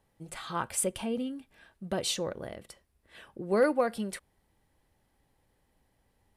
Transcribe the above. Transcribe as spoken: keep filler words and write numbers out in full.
intoxicating, but short-lived. We're working to